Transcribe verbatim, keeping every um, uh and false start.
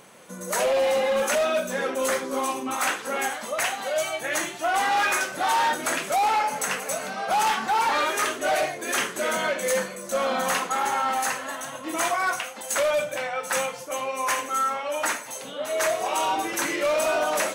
the devil's on my track. And he tried to tie me short. I'm trying to make this journey somehow. You know what? But there's a storm out on the hill.